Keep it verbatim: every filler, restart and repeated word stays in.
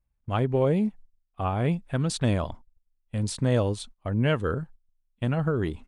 My boy, I am a snail, and snails are never in a hurry.